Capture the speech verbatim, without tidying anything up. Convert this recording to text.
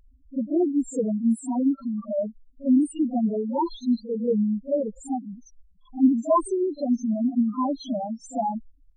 The bird was sitting in silent concord when Mister Bumble rushed into the room in great excitement, and addressing the gentleman in the high chair, said,